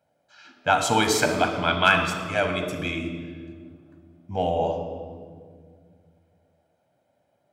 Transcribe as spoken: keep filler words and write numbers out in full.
That's always set in the back of my mind, is that, yeah, we need to be more